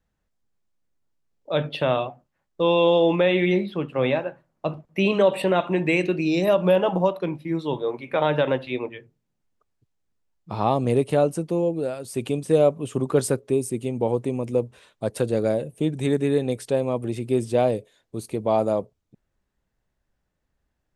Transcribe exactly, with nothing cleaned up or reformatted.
अच्छा, तो मैं यही सोच रहा हूँ यार। अब तीन ऑप्शन आपने दे तो दिए हैं, अब मैं ना बहुत कंफ्यूज हो गया हूँ कि कहाँ जाना चाहिए मुझे। हाँ, मेरे ख्याल से तो अ, सिक्किम से आप शुरू कर सकते हैं। सिक्किम बहुत ही मतलब अच्छा जगह है। फिर धीरे धीरे नेक्स्ट टाइम आप ऋषिकेश जाए, उसके बाद आप